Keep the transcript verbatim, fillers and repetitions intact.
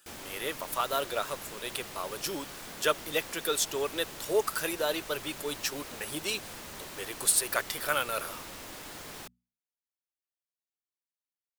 मेरे वफादार ग्राहक होने के बावजूद जब इलेक्ट्रिकल स्टोर ने थोक खरीदारी पर भी कोई छूट नहीं दी तो मेरे गुस्से का ठिकाना न रहा।